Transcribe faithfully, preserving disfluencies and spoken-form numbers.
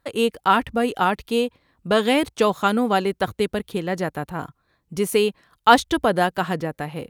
ایک آٹھ بائی آٹھ کے بغیر چوخانوں والے تختے پر کھیلا جاتا تھا جسے اشٹاپدا کہا جاتا ہے۔